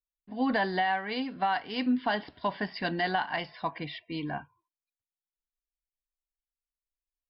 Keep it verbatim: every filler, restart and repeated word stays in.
Bruder Larry war ebenfalls professioneller Eishockeyspieler.